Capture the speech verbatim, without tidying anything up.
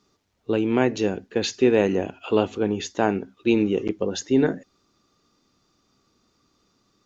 La imatge que es té d'ella a l'Afganistan, l'Índia i Palestina és molt diferent.